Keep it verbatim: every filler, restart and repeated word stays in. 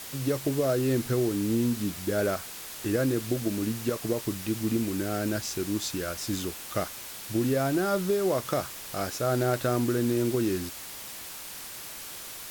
lijja kubaayo empewo nnyingi ddala era n'ebbugumu lijja kuba ku diguli munaana Celsius zokka. Buli anaava ewaka asaana atambule n'engoye